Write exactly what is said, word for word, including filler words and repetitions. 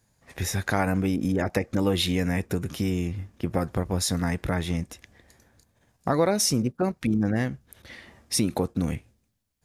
Você pensa, caramba, e, e a tecnologia, né? Tudo que, que pode proporcionar aí pra gente. Agora sim, de Campina, né? Sim, continue.